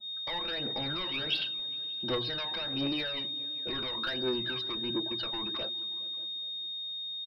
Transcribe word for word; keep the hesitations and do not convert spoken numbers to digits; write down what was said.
Horren ondorioz, dozenaka milioi euro galdu dituzte diru-kutxa publikoak.